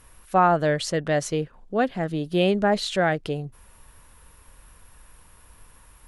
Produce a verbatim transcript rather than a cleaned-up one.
"Father," said Bessie, "what have ye gained by striking?"